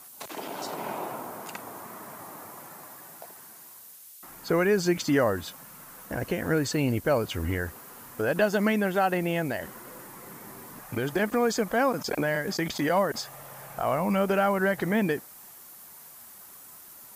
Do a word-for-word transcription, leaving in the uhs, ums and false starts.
So it is sixty yards, and I can't really see any pellets from here, but that doesn't mean there's not any in there. There's definitely some pellets in there at sixty yards. I don't know that I would recommend it.